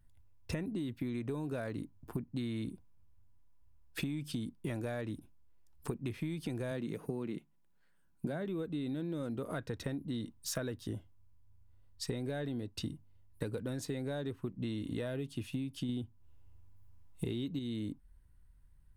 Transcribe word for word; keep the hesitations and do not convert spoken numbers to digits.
tanɗi firi dow ngaari fuɗɗi fiyuki e ngaari fuɗɗi fiyuki ngaari e hore. Ngaari waɗi non no do'ata tanɗi salaake, sai ngaari metti, daga ɗon sai ngaari fuɗɗi yaruki fiyuki e yiɗi